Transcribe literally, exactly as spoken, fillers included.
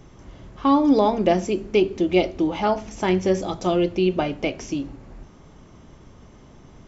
how long does it take to get to Health Sciences Authority by taxi